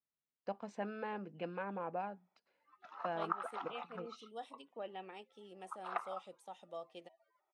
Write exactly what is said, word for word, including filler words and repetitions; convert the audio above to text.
طاقة سامة متجمّعة مع بعض، فلأ طيب وفي ما الآخر أنتِ باحبهاش. لوحدِك والّا معاكِ مثلًا صاحب، صاحبة كده؟